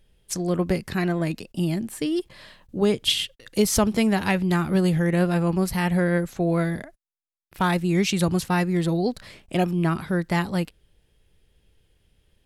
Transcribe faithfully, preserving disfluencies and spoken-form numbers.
It's a little bit kind of like antsy, which is something that I've not really heard of. I've almost had her for five years. She's almost five years old, and I've not heard that like